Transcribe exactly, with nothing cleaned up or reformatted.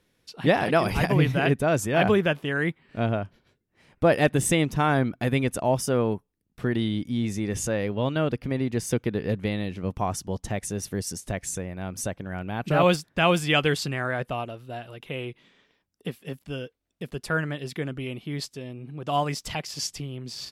Yeah, I, no, I, I believe that. It does, yeah. I believe that theory. Uh-huh. But at the same time, I think it's also pretty easy to say, well, no, the committee just took advantage of a possible Texas versus Texas A and M second round matchup. That was that was the other scenario I thought of, that like, hey, if if the if the tournament is going to be in Houston with all these Texas teams,